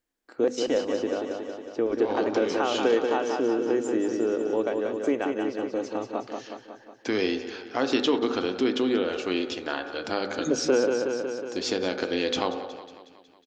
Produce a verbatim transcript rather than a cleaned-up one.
搁浅，我记得，就我觉得他那个唱，对，他是类似于是我感觉最难的一种歌唱法。对，而且这首歌可能对周杰伦来说也挺难的，他可能是对现在可能也唱不。